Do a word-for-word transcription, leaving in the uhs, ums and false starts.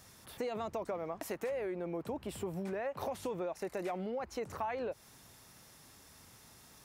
C'était il y a vingt ans quand même, hein. C'était une moto qui se voulait crossover, c'est-à-dire moitié trail.